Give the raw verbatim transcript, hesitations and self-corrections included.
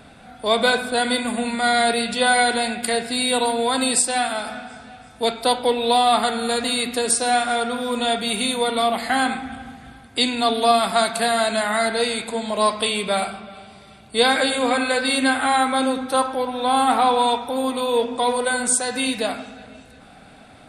وبث منهما رجالا كثيرا ونساء واتقوا الله الذي تساءلون به والأرحام إن الله كان عليكم رقيبا يا أيها الذين آمنوا اتقوا الله وقولوا قولا سديدا